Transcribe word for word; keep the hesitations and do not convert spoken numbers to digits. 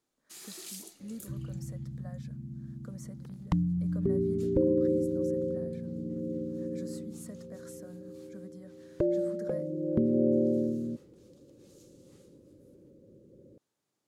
Je suis libre comme cette plage, comme cette ville, et comme la ville comprise dans cette plage. Je suis cette personne, je veux dire, je voudrais...